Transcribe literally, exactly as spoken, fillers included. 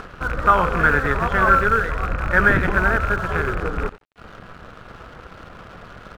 Sağ olsun belediye. Teşekkür ediyoruz. Emeğe geçenlere hepsine teşekkür ediyoruz.